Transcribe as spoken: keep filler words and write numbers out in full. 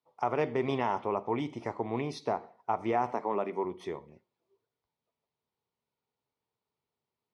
Avrebbe minato la politica comunista avviata con la rivoluzione.